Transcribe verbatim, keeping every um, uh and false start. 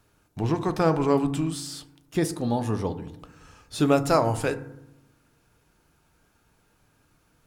Bonjour Quentin, bonjour à vous tous. Qu'est-ce qu'on mange aujourd'hui ? Ce matin, en fait,